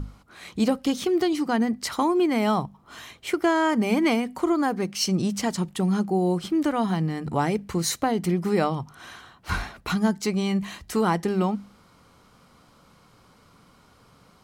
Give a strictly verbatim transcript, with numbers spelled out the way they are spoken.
이렇게 힘든 휴가는 처음이네요. 휴가 내내 코로나 백신 이 차 접종하고 힘들어하는 와이프 수발 들고요. 방학 중인 두 아들놈